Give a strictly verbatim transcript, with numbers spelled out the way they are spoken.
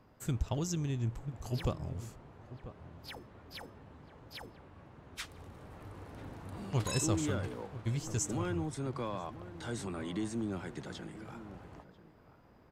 Für eine Pause mir den Punkt Gruppe auf. Oh, da ist auch schon. Gewicht ist da.